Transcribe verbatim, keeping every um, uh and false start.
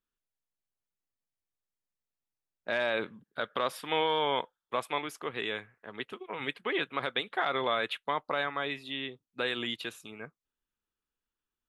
É, é próximo, próximo a Luiz Correia. É muito, muito bonito, mas é bem caro lá. É tipo uma praia mais de, da elite, assim, né?